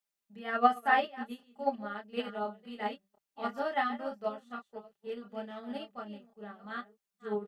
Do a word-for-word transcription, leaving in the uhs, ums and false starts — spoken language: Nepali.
व्यावसायिक लिगको मागले रग्बीलाई अझ राम्रो दर्शकको खेल बनाउनै पर्ने कुरामा जोड